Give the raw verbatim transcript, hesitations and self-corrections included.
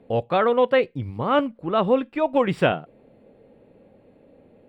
অকাৰণতে ইমান কোলাহল কিয় কৰিছা?